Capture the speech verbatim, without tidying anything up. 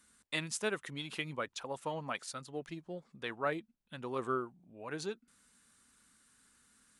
And instead of communicating by telephone like sensible people, they write and deliver, what is it?